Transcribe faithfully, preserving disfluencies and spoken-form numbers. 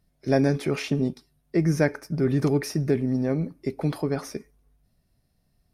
La nature chimique exacte de l'hydroxyde d'aluminium est controversée.